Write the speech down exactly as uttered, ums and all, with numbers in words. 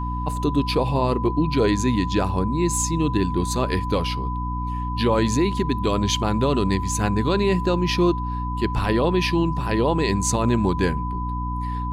هفتاد و چهار به او جایزه جهانی سینو دل دوسا اهدا شد، جایزه‌ای که به دانشمندان و نویسندگانی اهدا می‌شد که پیامشون پیام انسان مدرن بود.